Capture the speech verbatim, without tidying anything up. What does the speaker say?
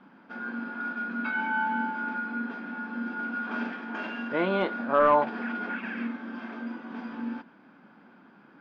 Dang it, Earl.